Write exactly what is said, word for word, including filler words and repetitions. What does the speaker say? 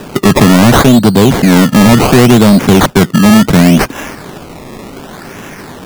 It's an awesome debate here, and I've shared it on Facebook many times.